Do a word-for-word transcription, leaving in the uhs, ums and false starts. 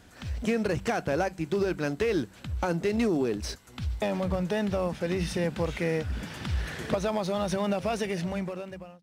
quien rescata la actitud del plantel ante Newell's. Muy contento, feliz porque pasamos a una segunda fase que es muy importante para nosotros.